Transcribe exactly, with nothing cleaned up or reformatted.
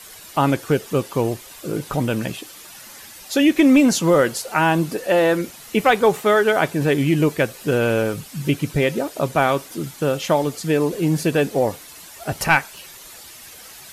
unequivocal uh, condemnation. So you can mince words, and um, if I go further, I can say you look at the Wikipedia about the Charlottesville incident or attack.